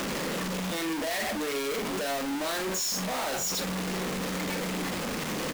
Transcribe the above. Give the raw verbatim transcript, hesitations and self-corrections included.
In that way, the months passed.